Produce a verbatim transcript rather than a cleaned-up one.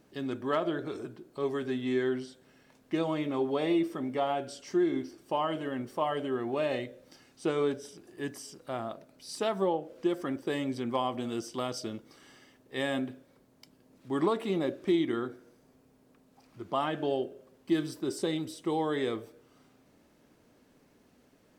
in the brotherhood over the years, going away from God's truth farther and farther away. So it's it's uh, several different things involved in this lesson. And we're looking at Peter. The Bible gives the same story of